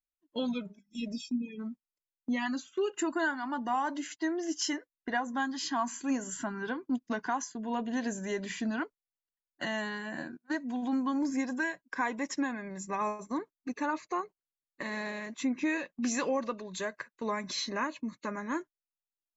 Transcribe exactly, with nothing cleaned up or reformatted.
olur diye düşünüyorum. Yani su çok önemli ama dağa düştüğümüz için biraz bence şanslıyız sanırım. Mutlaka su bulabiliriz diye düşünürüm. Ee, ve bulunduğumuz yeri de kaybetmememiz lazım bir taraftan. Ee, çünkü bizi orada bulacak bulan kişiler muhtemelen.